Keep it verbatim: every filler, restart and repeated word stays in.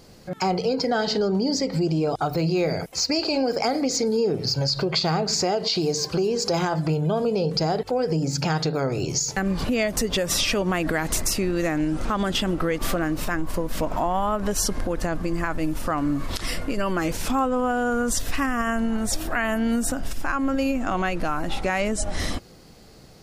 and International Music Video of the Year. Speaking with N B C News, Miz Cruikshank said she is pleased to have been nominated for these categories. I'm here to just show my gratitude and how much I'm grateful and thankful for all the support I've been having from, you know, my followers, fans, friends, family. Oh my gosh, guys.